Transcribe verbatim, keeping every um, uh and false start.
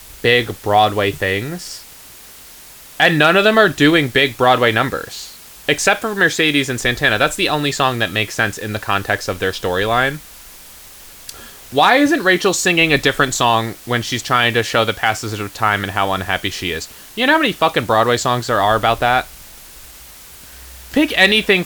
big Broadway things. And none of them are doing big Broadway numbers. Except for Mercedes and Santana. That's the only song that makes sense in the context of their storyline. Why isn't Rachel singing a different song when she's trying to show the passage of time and how unhappy she is? You know how many fucking Broadway songs there are about that? Pick anything